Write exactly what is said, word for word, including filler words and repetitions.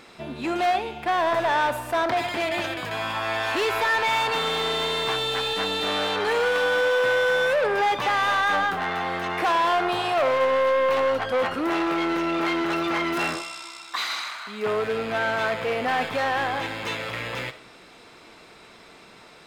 夢から覚めて日雨に濡れた髪を解く夜が明けなきゃ